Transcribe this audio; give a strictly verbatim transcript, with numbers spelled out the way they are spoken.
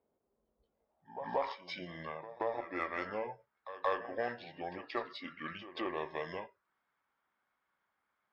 Martín Barberena a grandi dans le quartier de Little Havana.